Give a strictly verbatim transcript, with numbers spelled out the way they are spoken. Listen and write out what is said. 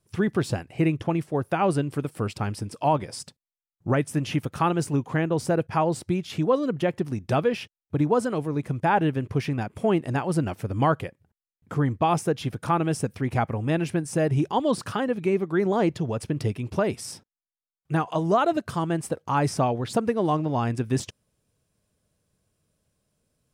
three percent, hitting twenty-four thousand for the first time since August. Writes then chief economist Lou Crandall said of Powell's speech, he wasn't objectively dovish, but he wasn't overly combative in pushing that point, and that was enough for the market. Kareem Bostad, chief economist at Three Capital Management, said he almost kind of gave a green light to what's been taking place. Now, a lot of the comments that I saw were something along the lines of this